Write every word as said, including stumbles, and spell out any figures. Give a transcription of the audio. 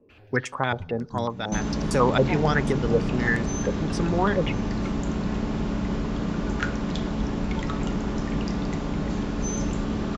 witchcraft and all of that. So I do want to give the listeners some more education.